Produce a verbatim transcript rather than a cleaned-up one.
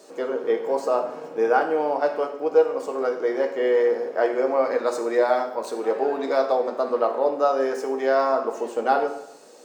cualquier eh, cosa de daño a estos scooters. Nosotros la, la idea es que ayudemos en la seguridad, con seguridad pública. Estamos aumentando la ronda de seguridad, los funcionarios.